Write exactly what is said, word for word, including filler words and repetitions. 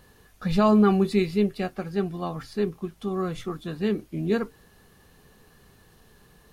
Кӑҫал ӑна музейсем, театрсем, пулавӑшсем, культура ҫурчӗсем, ӳнер